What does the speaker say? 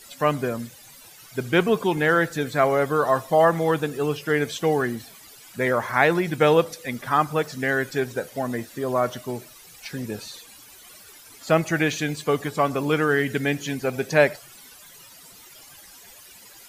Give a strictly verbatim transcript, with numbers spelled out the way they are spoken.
from them. The biblical narratives, however, are far more than illustrative stories. They are highly developed and complex narratives that form a theological treatise. Some traditions focus on the literary dimensions of the text.